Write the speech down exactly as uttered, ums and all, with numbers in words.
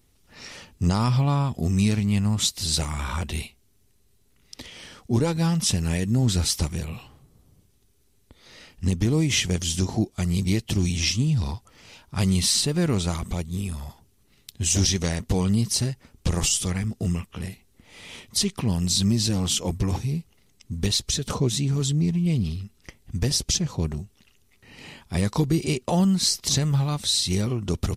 Náhlá umírněnost záhady. Uragán se najednou zastavil. Nebylo již ve vzduchu ani větru jižního, ani severozápadního. Zuřivé polnice prostorem umlkly. Cyklon zmizel z oblohy bez předchozího zmírnění, bez přechodu. A jakoby i on střemhlav sjel do propasti.